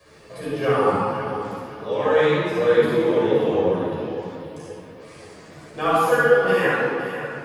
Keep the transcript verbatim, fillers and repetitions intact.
To John, glory, praise to the Lord. Now a certain man